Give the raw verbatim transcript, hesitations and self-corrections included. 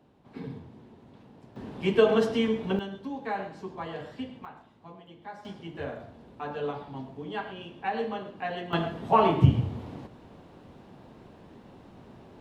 Kita mesti menentukan supaya khidmat komunikasi kita adalah mempunyai elemen-elemen quality.